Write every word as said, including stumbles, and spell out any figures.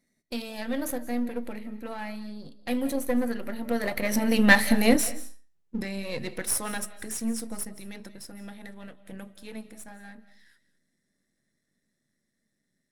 Eh, al menos acá en Perú, por ejemplo, hay, hay muchos temas de lo, por ejemplo, de la creación de imágenes de, de personas que sin su consentimiento, que son imágenes, bueno, que no quieren que salgan.